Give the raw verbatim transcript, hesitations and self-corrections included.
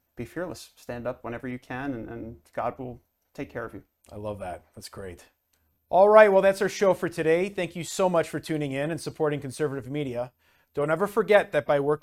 be fearless. Stand up whenever you can, and, and God will take care of you. I love that. That's great. All right, well, that's our show for today. Thank you so much for tuning in and supporting conservative media. Don't ever forget that by working